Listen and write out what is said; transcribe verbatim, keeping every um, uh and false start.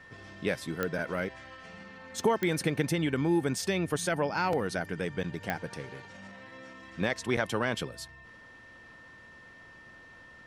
Yes, you heard that right. Scorpions can continue to move and sting for several hours after they've been decapitated. Next, we have tarantulas.